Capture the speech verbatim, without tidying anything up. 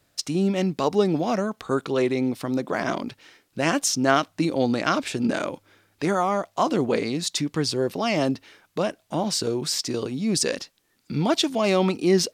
steam and bubbling water percolating from the ground. That's not the only option, though. There are other ways to preserve land, but also still use it. Much of Wyoming is